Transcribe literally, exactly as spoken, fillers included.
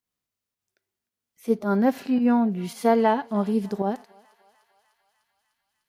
C'est un affluent du Sala en rive droite.